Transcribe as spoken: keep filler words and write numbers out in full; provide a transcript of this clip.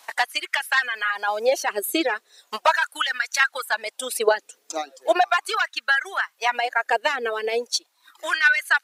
Akasirika sana na anaonyesha hasira mpaka kule Machakos ametusi watu. Umepatiwa kibarua ya maeka kadhaa na wananchi. Unaweza